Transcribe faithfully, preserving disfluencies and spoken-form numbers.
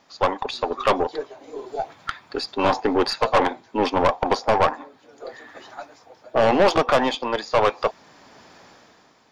с вами курсовых работ. То есть у нас не будет с вами нужного обоснования. Можно, конечно, нарисовать